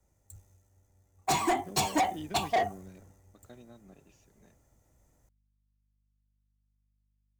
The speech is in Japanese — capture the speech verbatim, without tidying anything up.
移動費もね、バカになんないですよね。